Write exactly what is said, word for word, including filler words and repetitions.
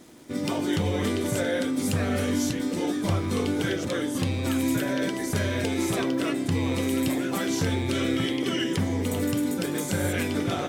nove oito sete seis cinco quatro três dois um sete sete sete quatorze mais cento e vinte e um tenho sete da